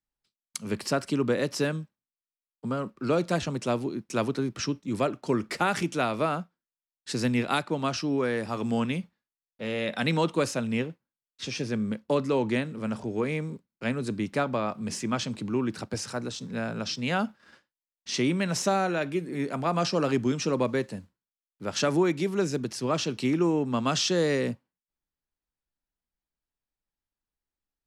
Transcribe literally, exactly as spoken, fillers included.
וקצת כאילו בעצם, אומר, לא הייתה שם התלהבות, התלהבות, פשוט יובל כל כך התלהבה, שזה נראה כמו משהו אה, הרמוני. אה, אני מאוד כועס על ניר, אני חושב שזה מאוד לא הוגן, ואנחנו רואים, ראינו את זה בעיקר במשימה שהם קיבלו להתחפש אחד לש, לשנייה, שהיא מנסה להגיד, היא אמרה משהו על הריבועים שלו בבטן, ועכשיו הוא הגיב לזה בצורה של כאילו ממש...